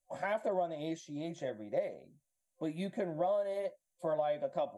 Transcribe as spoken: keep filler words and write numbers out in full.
have to run the H G H every day, but you can run it for like a couple